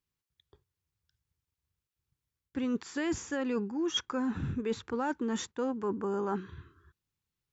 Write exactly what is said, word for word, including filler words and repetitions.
принцесса лягушка бесплатно чтобы было